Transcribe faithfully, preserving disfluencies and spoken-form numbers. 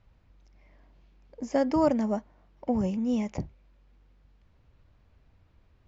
задорнова ой нет